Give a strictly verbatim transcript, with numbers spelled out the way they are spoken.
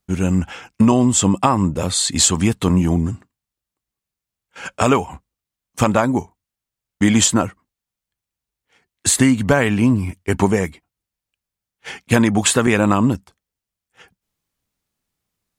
än någon som andas i Sovjetunionen. Hallå, Fandango. Vi lyssnar. Stig Bergling är på väg. Kan ni bokstavera namnet?